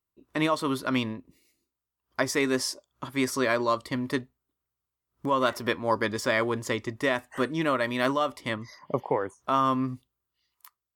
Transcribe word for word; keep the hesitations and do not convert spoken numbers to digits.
And he also was, I mean, I say this, obviously I loved him to, well, that's a bit morbid to say, I wouldn't say to death, but you know what I mean, I loved him. Of course. Um,